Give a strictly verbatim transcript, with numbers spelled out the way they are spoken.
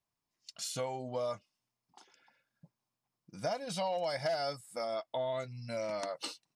So uh, that is all I have uh, on uh,